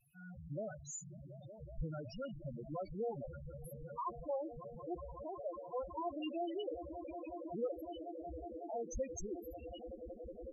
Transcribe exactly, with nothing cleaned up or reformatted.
Next, can I drink from it like water? Of course, it's perfect for everyday use. Good. I'll take two.